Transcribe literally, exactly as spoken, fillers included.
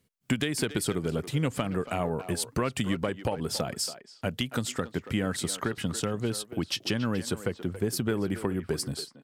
Today's episode of the Latino Founder Hour is brought to you by Publicize, a deconstructed P R subscription service which generates effective visibility for your business.